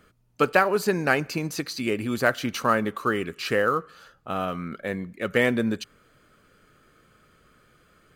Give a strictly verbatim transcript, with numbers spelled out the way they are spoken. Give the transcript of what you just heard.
But that was in nineteen sixty-eight. He was actually trying to create a chair um, and abandoned the